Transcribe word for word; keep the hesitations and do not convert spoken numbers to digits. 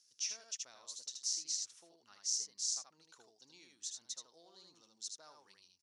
The church bells that had ceased a fortnight since suddenly caught the news until all England was bell-ringing.